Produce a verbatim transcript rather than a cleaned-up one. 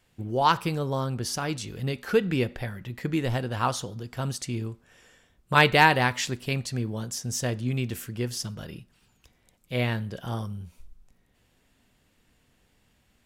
walking along beside you. And it could be a parent. It could be the head of the household that comes to you. My dad actually came to me once and said, you need to forgive somebody. And um,